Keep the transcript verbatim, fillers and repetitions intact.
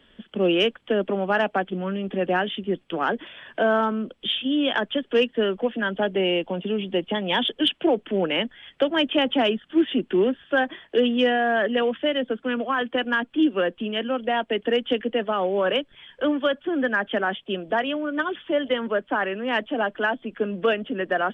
proiect, promovarea patrimoniului între real și virtual, um, și acest proiect cofinanțat de Consiliul Județean Iași își propune tocmai ceea ce ai spus și tu, să îi, le ofere, să spunem, o alternativă tinerilor de a petrece câteva ore învățând în același timp. Dar e un alt fel de învățare, nu e acela clasic în băncile de la